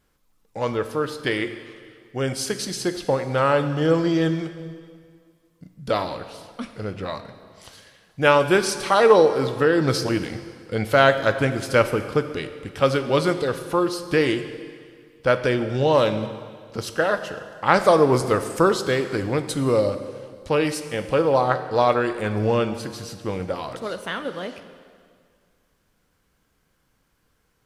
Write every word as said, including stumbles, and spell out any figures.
on their first date wins sixty-six point nine million dollars in a drawing. Now, this title is very misleading. In fact, I think it's definitely clickbait because it wasn't their first date that they won the scratcher. I thought it was their first date. They went to a place and played the lottery and won sixty-six million dollars. That's what it sounded like.